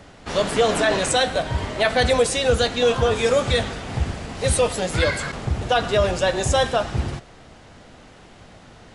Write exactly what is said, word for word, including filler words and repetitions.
Чтобы сделать дальнее сальто, необходимо сильно закинуть ноги и руки и, собственно, сделать. Итак, делаем заднее сальто.